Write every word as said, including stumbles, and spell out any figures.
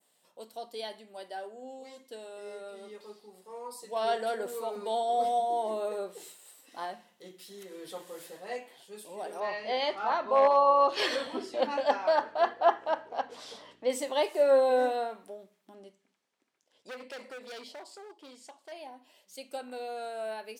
au trente et un du mois d'août. Oui. Euh, et puis recouvrance. Et voilà, le Forban. Euh, ouais. Et puis euh, Jean-Paul Ferrec, je suis voilà. le maire. Et bravo. Je vous suis à table. Mais c'est vrai que, bon, on est... il y avait quelques vieilles chansons qui sortaient. Hein. C'est comme euh, avec